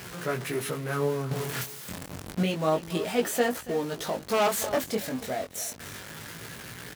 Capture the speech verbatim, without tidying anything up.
country from now on. Meanwhile, Pete Hegseth wore on the top brass of Different Threats.